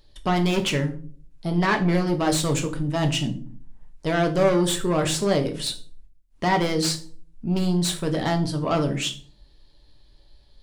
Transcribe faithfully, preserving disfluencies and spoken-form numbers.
by nature and not merely by social convention. There are those who are slaves, that is, means for the ends of others.